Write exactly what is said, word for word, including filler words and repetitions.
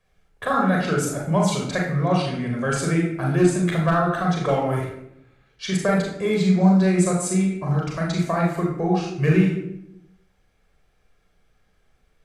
Karen lectures at Munster Technological University and lives in Clonmara, County Galway. She spent eighty-one days at sea on her twenty-five foot boat, Millie.